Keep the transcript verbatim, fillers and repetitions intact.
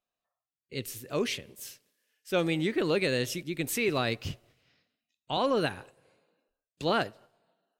It's oceans. So, I mean, you can look at this, you, you can see like all of that, blood,